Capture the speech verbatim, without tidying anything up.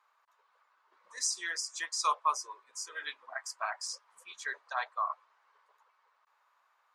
This year's jigsaw puzzle, inserted in wax packs, featured Daikon.